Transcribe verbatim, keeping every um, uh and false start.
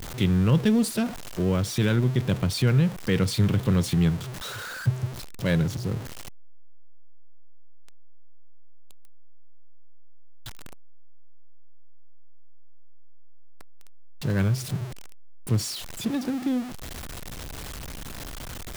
que no te gusta o hacer algo que te apasione, pero sin reconocimiento. Bueno, eso es algo. Ya ganaste. Pues tiene sentido.